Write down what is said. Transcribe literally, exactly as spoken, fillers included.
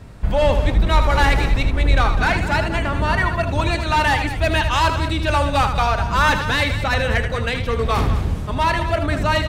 वो इतना बड़ा है कि दिख भी नहीं रहा। गाइस साइरन हेड हमारे ऊपर गोलियां चला रहा है, इस पे मैं आरपीजी चलाऊंगा और आज मैं इस साइरन हेड को नहीं छोड़ूंगा। हमारे ऊपर मिसाइल